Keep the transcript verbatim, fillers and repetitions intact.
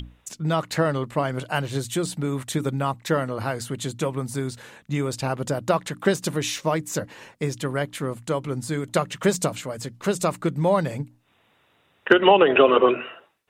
nocturnal primate, and it has just moved to the Nocturnal House, which is Dublin Zoo's newest habitat. Doctor Christopher Schweitzer is director of Dublin Zoo. Doctor Christoph Schweitzer. Christoph, good morning. Good morning, Jonathan.